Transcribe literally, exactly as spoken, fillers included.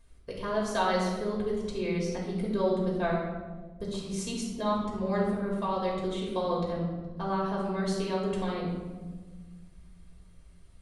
The Caliph's eyes filled with tears, and he condoled with her, but she ceased not to mourn for her father till she followed him. Allah have mercy on the twain.